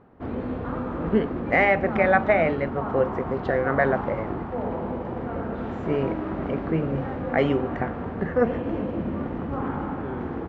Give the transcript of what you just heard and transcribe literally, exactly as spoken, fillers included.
Eh, perché è la pelle, forse, che c'hai una bella pelle. Sì, e quindi aiuta.